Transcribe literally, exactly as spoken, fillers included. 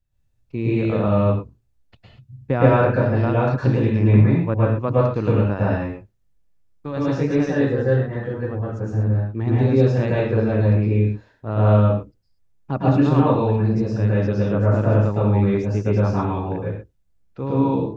कि अ, प्यार का पहला खत लिखने में वक्त वक्त तो लगता है। तो तो ऐसे ऐसे कई कई सारे सारे गज़ल हैं जो मुझे बहुत पसंद है। मेहंदी हसन का एक गज़ल है कि अ, आपने आपने सुना सुना होगा होगा वो वो मेहंदी मेहंदी हसन हसन का का एक गज़ल, गज़ल रफ्ता रफ्ता रफ्ता हो गई, हस्ती का हस्ती का सामा सामा हो हो गए। गए। तो तो